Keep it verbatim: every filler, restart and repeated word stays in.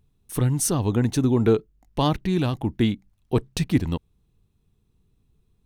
Friends അവഗണിച്ചതുകൊണ്ട് പാർട്ടിയിൽ ആ കുട്ടി ഒറ്റയ്ക്കിരുന്നു.